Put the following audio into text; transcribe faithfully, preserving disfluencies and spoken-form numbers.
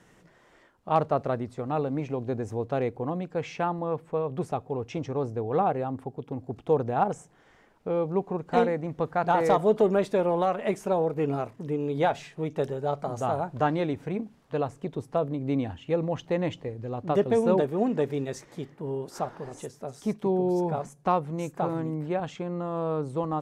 arta tradițională, mijloc de dezvoltare economică, și am dus acolo cinci roți de olare, am făcut un cuptor de ars, lucruri care, Ei, din păcate... Da, ați avut un meșter olar extraordinar din Iași, uite, de data asta. Da, Daniel Ifrim, de la schitul Stavnic din Iași. El moștenește de la tatăl de pe său. De unde vine schitul, satul acesta? Schitul, schitul Stavnic, Stavnic în Iași, în zona